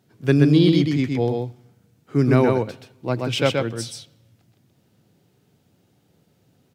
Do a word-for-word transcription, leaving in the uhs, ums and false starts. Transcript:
the needy people who know it, like the shepherds.